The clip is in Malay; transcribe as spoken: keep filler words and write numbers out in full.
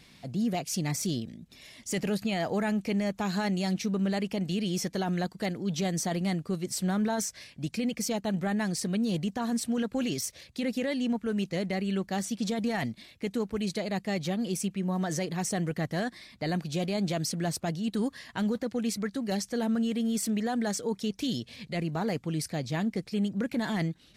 divaksinasi. Seterusnya, orang kena tahan yang cuba melarikan diri setelah melakukan ujian saringan covid sembilan belas di Klinik Kesihatan Branang Semenyih ditahan semula polis kira-kira lima puluh meter dari lokasi kejadian. Ketua Polis Daerah Kajang A C P Muhammad Zaid Hassan berkata, dalam kejadian jam sebelas pagi itu, anggota polis bertugas telah mengiringi sembilan belas O K T dari Balai Polis Kajang ke klinik berkenaan